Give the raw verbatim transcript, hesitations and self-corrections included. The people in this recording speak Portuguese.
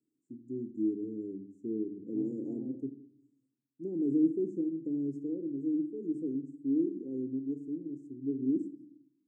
Que doideira, é, sério. É, é, é muito... Não, mas aí fechando então a história, mas aí foi isso. Aí a gente foi, aí eu não gostei uma segunda vez.